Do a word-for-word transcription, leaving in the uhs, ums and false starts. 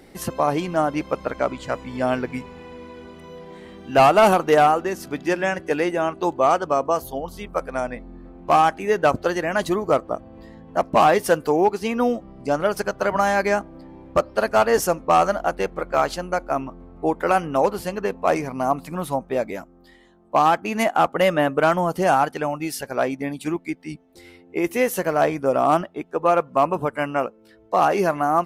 ਸਿਪਾਹੀ ਨਾਂ ਦੀ ਪੱਤਰਕਾ ਵੀ ਛਾਪੀ ਜਾਣ ਲੱਗੀ। ਲਾਲਾ ਹਰਦਿਆਲ ਦੇ ਸਵਿਟਜ਼ਰਲੈਂਡ ਚਲੇ ਜਾਣ ਤੋਂ ਬਾਅਦ ਬਾਬਾ ਸੋਹਣ ਸਿੰਘ ਭਕਨਾ ਨੇ ਪਾਰਟੀ ਦੇ ਦਫ਼ਤਰ 'ਚ ਰਹਿਣਾ ਸ਼ੁਰੂ ਕਰਤਾ ਤਾਂ ਭਾਈ ਸੰਤੋਖ ਸਿੰਘ ਨੂੰ ਜਨਰਲ ਸਕੱਤਰ ਬਣਾਇਆ ਗਿਆ। ਪੱਤਰਕਾਰ ਦੇ ਸੰਪਾਦਨ ਅਤੇ ਪ੍ਰਕਾਸ਼ਨ ਦਾ ਕੰਮ ਕੋਟਲਾ ਨੌਧ ਸਿੰਘ ਦੇ ਭਾਈ ਹਰਨਾਮ ਸਿੰਘ ਨੂੰ ਸੌਂਪਿਆ ਗਿਆ। ਪਾਰਟੀ ਨੇ ਆਪਣੇ ਮੈਂਬਰਾਂ ਨੂੰ ਹਥਿਆਰ ਚਲਾਉਣ ਦੀ ਸਿਖਲਾਈ ਦੇਣੀ ਸ਼ੁਰੂ ਕੀਤੀ। ਇਸੇ ਸਿਖਲਾਈ ਦੌਰਾਨ ਇੱਕ ਵਾਰ ਬੰਬ ਫਟਣ ਨਾਲ ਭਾਈ ਹਰਨਾਮ